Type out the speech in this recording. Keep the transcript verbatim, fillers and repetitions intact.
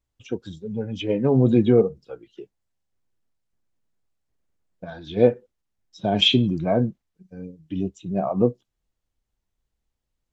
çok hızlı döneceğini umut ediyorum tabii ki. Bence sen şimdiden e, biletini alıp